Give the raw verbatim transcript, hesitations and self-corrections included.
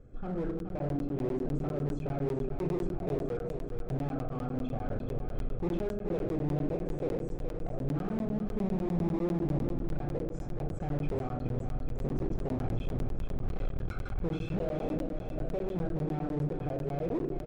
one hundred volunteers and some of Australia's biggest corporates are now behind the charity, which has collected in excess of nineteen million packets of sanitary items since its formation. We share affectionately known as the Code Lady.